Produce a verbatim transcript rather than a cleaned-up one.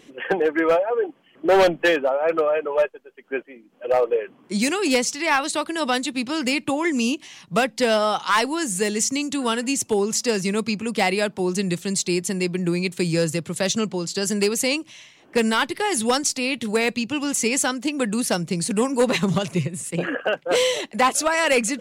and everyone, I mean, no one says. I know, I know why such a secrecy around it. You know, yesterday I was talking to a bunch of people. They told me, but uh, I was uh, listening to one of these pollsters, you know, people who carry out polls in different states, and they've been doing it for years. They're professional pollsters, and they were saying Karnataka is one state where people will say something but do something. So don't go by what they're saying. That's why our exit